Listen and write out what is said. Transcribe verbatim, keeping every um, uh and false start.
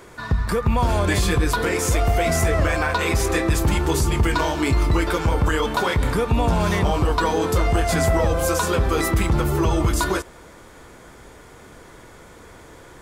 Good morning. This shit is basic, face it, man, I aced it. There's people sleeping on me, wake them up real quick. Good morning. On the road to riches, robes and slippers, peep the flow, exquisite.